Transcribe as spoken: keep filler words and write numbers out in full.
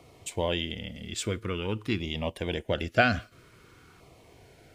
i suoi, i suoi prodotti di notevole qualità.